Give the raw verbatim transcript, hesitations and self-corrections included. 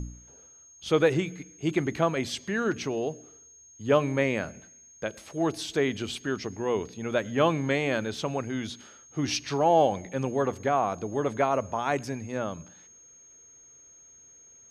so that he, he can become a spiritual young man, that fourth stage of spiritual growth. You know, that young man is someone who's, who's strong in the Word of God. The Word of God abides in him.